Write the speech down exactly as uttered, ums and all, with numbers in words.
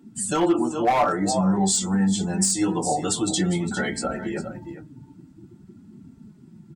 filled it with water using a little syringe, and then sealed the hole. This was Jimmy and Craig's idea.